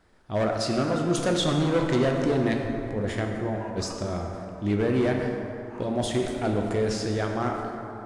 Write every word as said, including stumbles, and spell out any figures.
Ahora, si no nos gusta el sonido que ya tiene, por ejemplo, esta librería, podemos ir a lo que se llama